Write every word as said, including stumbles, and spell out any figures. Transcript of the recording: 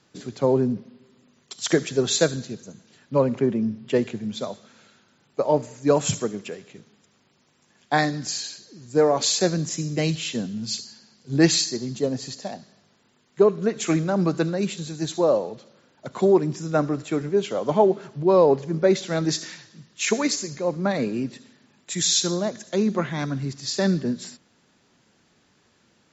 We're told in Scripture there were seventy of them, not including Jacob himself, but of the offspring of Jacob. And there are seventy nations listed in Genesis ten. God literally numbered the nations of this world according to the number of the children of Israel. The whole world has been based around this choice that God made to select Abraham and his descendants